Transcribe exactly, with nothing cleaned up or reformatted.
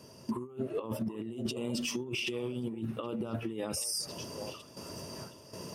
growth of the legends through sharing with other players.